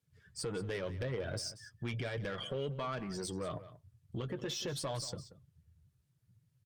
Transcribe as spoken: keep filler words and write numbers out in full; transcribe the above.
so that they obey us, we guide their whole bodies as well. Look at the ships also.